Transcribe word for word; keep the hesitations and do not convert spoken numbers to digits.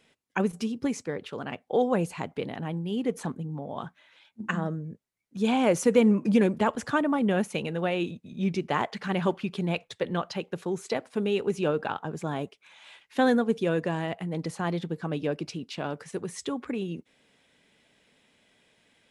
I was deeply spiritual and I always had been, and I needed something more. Mm-hmm. Um, yeah. So then, you know, that was kind of my nursing, and the way you did that to kind of help you connect, but not take the full step. For me, it was yoga. I was like, fell in love with yoga and then decided to become a yoga teacher because it was still pretty